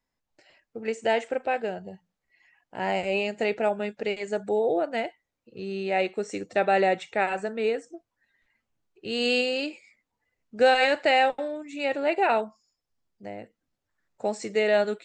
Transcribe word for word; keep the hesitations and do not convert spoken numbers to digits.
Publicidade e propaganda. Aí entrei para uma empresa boa, né? E aí consigo trabalhar de casa mesmo e ganho até um dinheiro legal, né? Considerando